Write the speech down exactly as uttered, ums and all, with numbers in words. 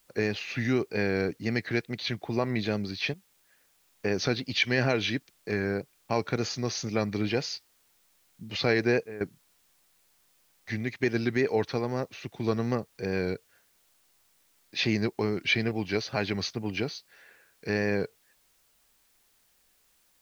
e, suyu e, yemek üretmek için kullanmayacağımız için e, sadece içmeye harcayıp e, halk arasında sınırlandıracağız. Bu sayede e, günlük belirli bir ortalama su kullanımı e, şeyini o şeyini bulacağız, harcamasını bulacağız. E,